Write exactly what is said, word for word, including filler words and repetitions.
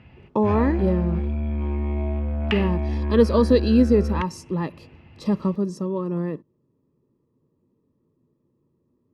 Or yeah, yeah, and it's also easier to ask, like, check up on someone or